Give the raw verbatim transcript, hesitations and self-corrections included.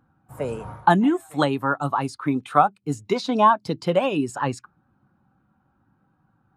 A new flavor of ice cream truck is dishing out to today's ice cream.